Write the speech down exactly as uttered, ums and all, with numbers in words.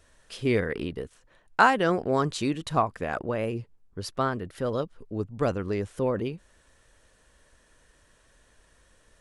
"Here, Edith, I don't want you to talk that way," responded Philip with brotherly authority.